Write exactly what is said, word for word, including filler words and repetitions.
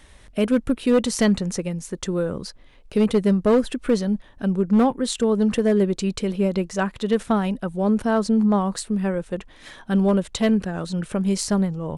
Edward procured a sentence against the two earls, committed them both to prison, and would not restore them to their liberty till he had exacted a fine of one thousand marks from Hereford, and one of ten thousand from his son-in-law.